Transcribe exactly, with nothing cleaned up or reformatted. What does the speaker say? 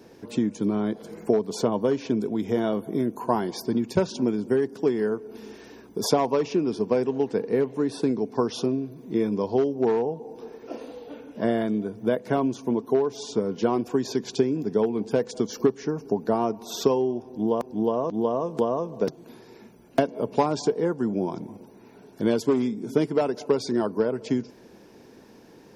To you tonight for the salvation that we have in Christ. The New Testament is very clear that salvation is available to every single person in the whole world, and that comes from, of course, uh, John three sixteen, the golden text of Scripture. For God so loved, love, love, love that that applies to everyone. And as we think about expressing our gratitude